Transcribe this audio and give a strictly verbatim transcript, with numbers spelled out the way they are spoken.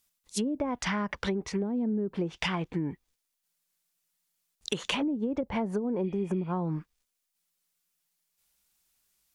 Jeder Tag bringt neue Möglichkeiten. Ich kenne jede Person in diesem Raum.